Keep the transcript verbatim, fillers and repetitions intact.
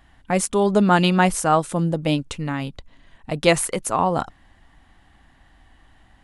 I stole the money myself from the bank tonight. I guess it's all up.